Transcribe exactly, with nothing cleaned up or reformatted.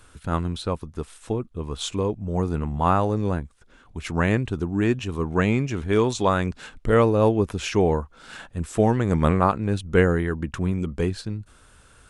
found himself at the foot of a slope more than a mile in length, which ran to the ridge of a range of hills lying parallel with the shore, and forming a monotonous barrier between the basin